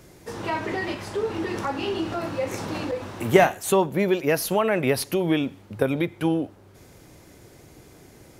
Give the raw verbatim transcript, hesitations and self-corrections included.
Capital X two into again e power S t, right? Yeah, so we will S one and S two will, there will be two